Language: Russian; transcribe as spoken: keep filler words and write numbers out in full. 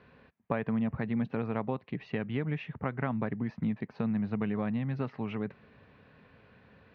Поэтому необходимость разработки всеобъемлющих программ борьбы с неинфекционными заболеваниями заслуживает